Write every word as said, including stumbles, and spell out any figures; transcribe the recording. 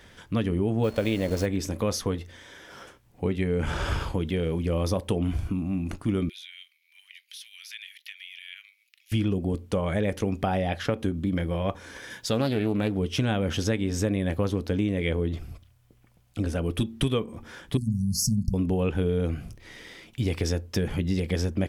Nagyon jó volt, a lényeg az egésznek az, hogy, hogy, hogy ugye az atom különböző villogott, a elektronpályák, stb. Meg a... Szóval nagyon jól meg volt csinálva, és az egész zenének az volt a lényege, hogy igazából tudom szempontból igyekezett, hogy igyekezett meg